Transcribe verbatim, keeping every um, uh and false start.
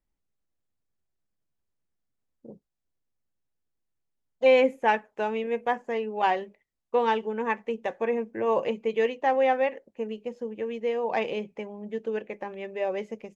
Exacto, a mí me pasa igual con algunos artistas. Por ejemplo, este, yo ahorita voy a ver que vi que subió video, eh, este, un youtuber que también veo a veces que